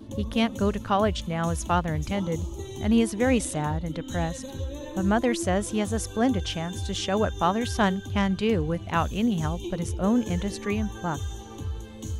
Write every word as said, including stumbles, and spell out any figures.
He can't go to college now as father intended, and he is very sad and depressed. But mother says he has a splendid chance to show what father's son can do without any help but his own industry and pluck.